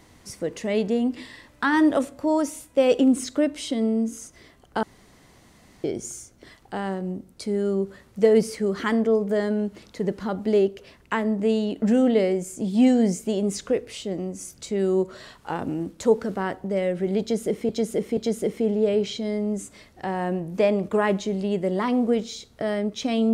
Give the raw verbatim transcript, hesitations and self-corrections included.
for trading. And of course, their inscriptions uh, um, to those who handle them, to the public, and the rulers use the inscriptions to um, talk about their religious, religious affiliations. Um, then gradually the language um, changed.